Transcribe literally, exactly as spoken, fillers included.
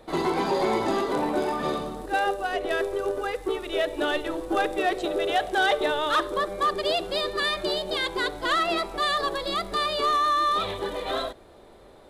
Говорят, любовь не вредна, любовь очень вредная. Ах, посмотрите на меня, какая стала бледная.